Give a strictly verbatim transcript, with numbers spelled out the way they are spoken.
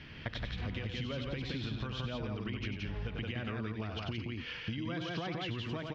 against U S bases and personnel in the region that began early last week. The U S strikes reflect